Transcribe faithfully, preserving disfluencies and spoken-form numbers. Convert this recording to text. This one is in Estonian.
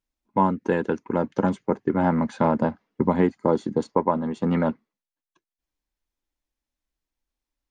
Maanteedelt tuleb transporti vähemaks saada juba heitgaasidest vabanemise nimel.